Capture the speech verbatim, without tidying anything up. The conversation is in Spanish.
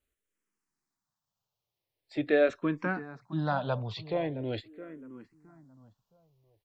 Si te das cuenta, la, la música en nuestra